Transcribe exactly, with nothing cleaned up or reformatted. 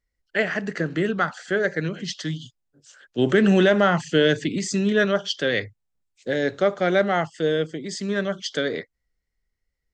اي حد كان بيلمع في فرقه كان يروح يشتريه. وبينه لمع في في اي سي ميلان راح اشتراه. آه كاكا لمع في في اي سي ميلان راح اشتراه.